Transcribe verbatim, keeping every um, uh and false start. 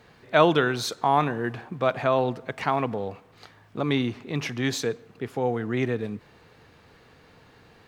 elders honored but held accountable. Let me introduce it before we read it. And